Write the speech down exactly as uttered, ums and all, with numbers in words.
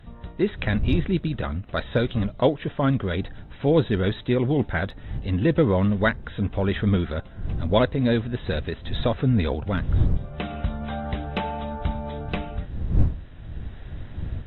This can easily be done by soaking an ultrafine grade four zero steel wool pad in Liberon wax and polish remover and wiping over the surface to soften the old wax.